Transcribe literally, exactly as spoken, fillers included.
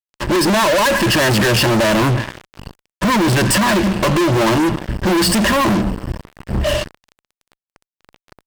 was not like the transgression of Adam, who was the type of the one who was to come.